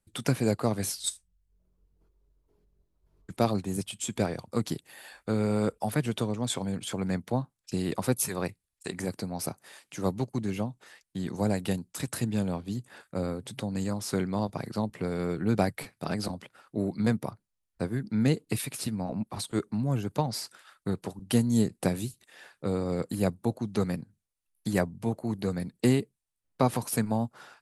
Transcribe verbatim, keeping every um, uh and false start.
Tout à fait d'accord avec ce que tu parles des études supérieures. Ok. Euh, en fait, je te rejoins sur, mes- sur le même point. C'est, en fait, c'est vrai. C'est exactement ça. Tu vois beaucoup de gens qui, voilà, gagnent très très bien leur vie, euh, tout en ayant seulement, par exemple, euh, le bac, par exemple, ou même pas. T'as vu? Mais effectivement, parce que moi, je pense que pour gagner ta vie, euh, il y a beaucoup de domaines. Il y a beaucoup de domaines et pas forcément.